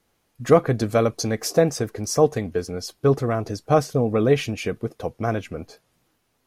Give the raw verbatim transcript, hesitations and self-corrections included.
Drucker developed an extensive consulting business built around his personal relationship with top management.